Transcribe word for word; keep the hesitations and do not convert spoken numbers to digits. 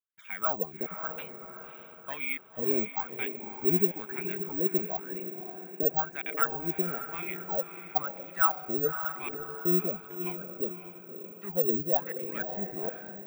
海外网站刊登，高于承认海外文件或刊载特约证的案例。该刊在二零一三年八月说，他们独家承认刊发中共九号文件。这份文件列出了七条